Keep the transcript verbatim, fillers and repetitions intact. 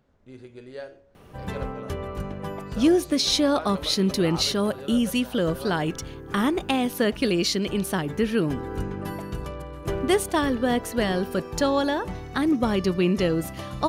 Use the shear option to ensure easy flow of light and air circulation inside the room. This style works well for taller and wider windows